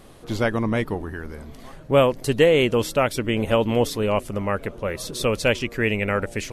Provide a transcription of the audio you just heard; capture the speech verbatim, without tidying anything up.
Is that going to make over here then? Well, today those stocks are being held mostly off of the marketplace, so it's actually creating an artificial